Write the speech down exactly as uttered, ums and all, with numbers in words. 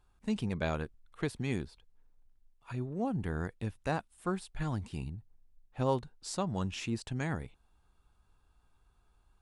Thinking about it, Chris mused, I wonder if that first palanquin held someone she's to marry.